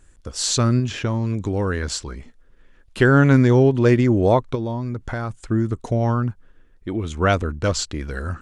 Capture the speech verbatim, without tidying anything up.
The sun shone gloriously. Karen and the old lady walked along the path through the corn. It was rather dusty there.